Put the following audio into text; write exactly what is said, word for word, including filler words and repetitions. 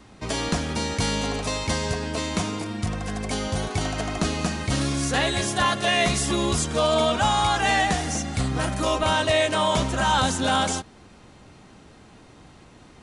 Sei l'estate y sus colores, l'arcobaleno tras las